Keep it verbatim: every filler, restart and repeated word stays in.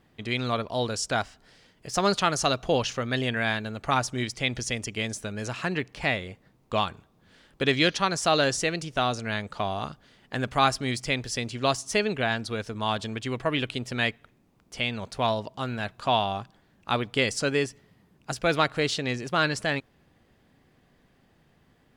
you're doing a lot of older stuff. If someone's trying to sell a Porsche for a million rand and the price moves ten percent against them, there's one hundred K gone. But if you're trying to sell a seventy thousand rand car and the price moves ten percent, you've lost seven grand's worth of margin, but you were probably looking to make ten or twelve on that car, I would guess. So there's, I suppose my question is, is my understanding